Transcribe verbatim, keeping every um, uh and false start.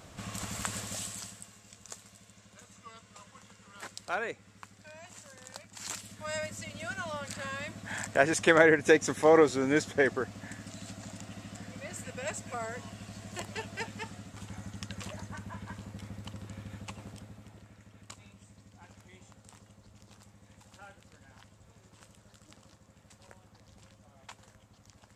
Howdy. Hi, Frank. Well, I haven't seen you in a long time. I just came out here to take some photos of the newspaper. You missed the best part.